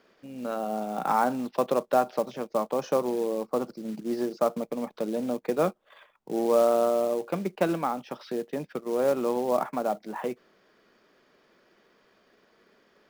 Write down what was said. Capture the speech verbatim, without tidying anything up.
آه، عن الفترة بتاعة تسعتاشر تسعتاشر وفترة الإنجليزي ساعة ما كانوا محتليننا وكده. و- وكان بيتكلم عن شخصيتين في الرواية، اللي هو أحمد عبد الحي